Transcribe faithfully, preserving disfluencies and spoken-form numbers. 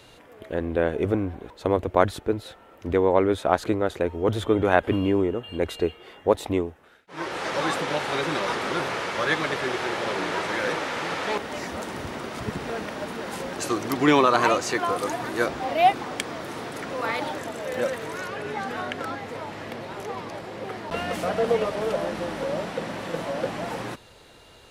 and uh, even some of the participants, they were always asking us like, what is going to happen new, you know, next day, what's new. So building all that had check yeah. Red, white. Yeah.